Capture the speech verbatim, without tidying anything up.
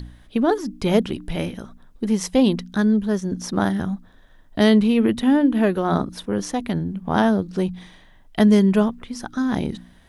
He was deadly pale, with his faint, unpleasant smile, and he returned her glance for a second wildly, and then dropped his eyes